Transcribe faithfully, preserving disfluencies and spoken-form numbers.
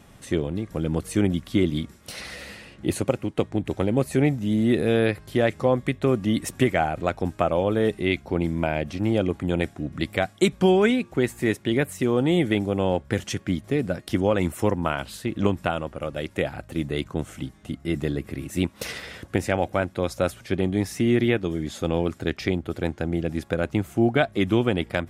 con le emozioni di chi è lì e soprattutto appunto con le emozioni di eh, chi ha il compito di spiegarla con parole e con immagini all'opinione pubblica, e poi queste spiegazioni vengono percepite da chi vuole informarsi, lontano però dai teatri dei conflitti e delle crisi. Pensiamo a quanto sta succedendo in Siria, dove vi sono oltre centotrentamila disperati in fuga e dove nei campi